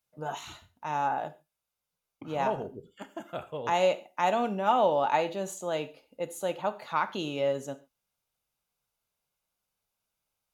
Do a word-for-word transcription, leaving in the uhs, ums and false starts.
ugh, uh, yeah, oh. I, I don't know. I just like, it's like how cocky he is. And